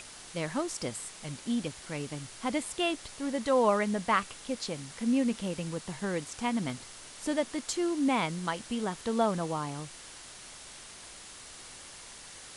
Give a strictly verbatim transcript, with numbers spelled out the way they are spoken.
Their hostess and Edith Craven had escaped through the door in the back kitchen, communicating with the Hurd's tenement, so that the two men might be left alone a while.